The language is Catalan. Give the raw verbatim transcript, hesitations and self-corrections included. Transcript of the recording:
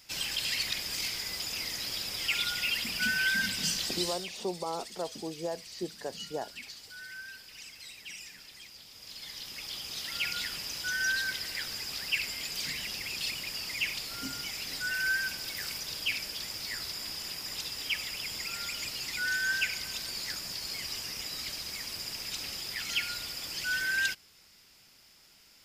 S'hi van sumar refugiats circassians.